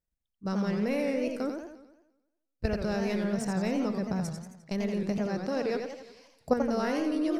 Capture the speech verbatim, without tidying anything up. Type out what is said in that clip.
Vamos al médico, pero todavía no lo sabemos qué pasa. En el interrogatorio, cuando hay niños